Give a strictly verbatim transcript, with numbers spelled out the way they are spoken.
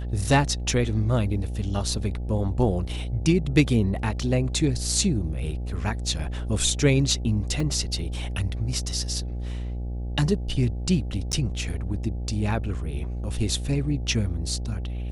That trait of mind in the philosophic Bon-Bon did begin at length to assume a character of strange intensity and mysticism, and appeared deeply tinctured with the diablerie of his very German study.